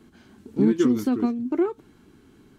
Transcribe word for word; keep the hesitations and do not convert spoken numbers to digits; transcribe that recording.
Учился как брак?